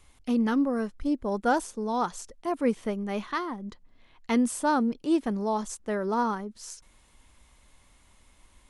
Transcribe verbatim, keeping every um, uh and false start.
A number of people thus lost everything they had, and some even lost their lives.